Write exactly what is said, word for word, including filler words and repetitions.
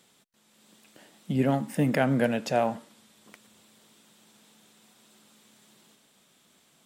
You don't think I'm gonna tell?